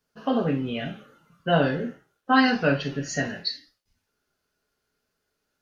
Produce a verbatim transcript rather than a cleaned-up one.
The following year, though, by a vote of the Senate.